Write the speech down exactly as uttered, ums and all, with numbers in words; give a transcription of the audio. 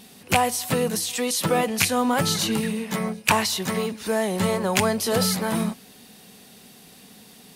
Lights fill the streets, spreading so much cheer. I should be playing in the winter snow.